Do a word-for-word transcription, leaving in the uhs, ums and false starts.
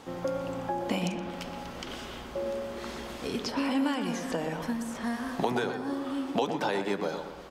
네. 저 할 말 있어요. 뭔데요? 뭐든 다 얘기해봐요.